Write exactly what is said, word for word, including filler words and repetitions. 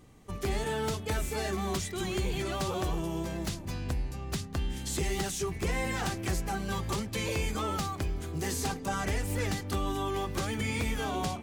Que era lo que hacemos tú y yo. Si ella supiera que estando contigo desaparece todo lo prohibido.